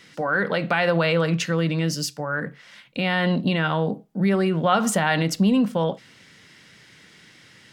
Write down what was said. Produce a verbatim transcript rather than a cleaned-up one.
sport. Like, by the way, like cheerleading is a sport, and, you know, really loves that and it's meaningful.